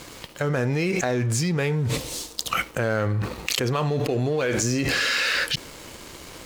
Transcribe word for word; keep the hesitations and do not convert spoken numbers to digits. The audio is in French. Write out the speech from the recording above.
un moment donné, elle dit même, euh, quasiment mot pour mot, elle dit